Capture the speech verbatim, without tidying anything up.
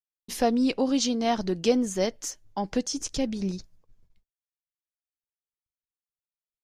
Une famille originaire de Genzet, en Petite-Kabylie.